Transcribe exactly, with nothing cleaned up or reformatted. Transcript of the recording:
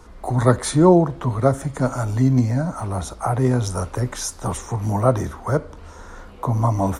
Correcció ortogràfica en línia a les àrees de text dels formularis web, com amb el